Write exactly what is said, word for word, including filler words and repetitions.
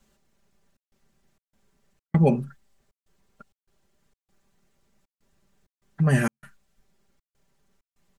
ครับผมทำไมครับ